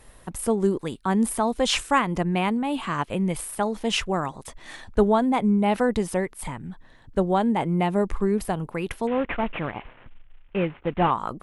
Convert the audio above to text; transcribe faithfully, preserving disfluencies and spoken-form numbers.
Absolutely unselfish friend a man may have in this selfish world, the one that never deserts him, the one that never proves ungrateful or treacherous, is the dog.